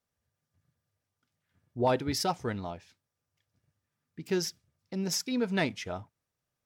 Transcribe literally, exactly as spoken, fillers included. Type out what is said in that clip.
Why do we suffer in life? Because, in the scheme of nature,